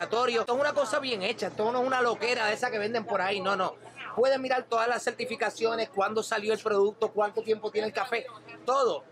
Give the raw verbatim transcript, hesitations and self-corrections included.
Esto es una cosa bien hecha, esto no es una loquera de esa que venden por ahí, no, no. Pueden mirar todas las certificaciones, cuándo salió el producto, cuánto tiempo tiene el café, todo.